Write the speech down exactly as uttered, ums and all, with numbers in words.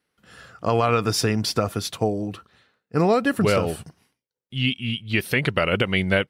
a lot of the same stuff is told and a lot of different well, stuff. You, you think about it. I mean, that